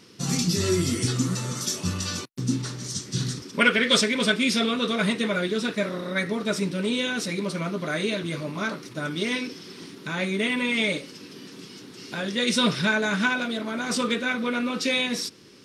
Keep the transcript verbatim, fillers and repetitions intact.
Bueno, queridos, seguimos aquí saludando a toda la gente maravillosa que reporta sintonía. Seguimos saludando por ahí al viejo Mark también, a Irene, al Jason Jala Jala, mi hermanazo, ¿qué tal? Buenas noches.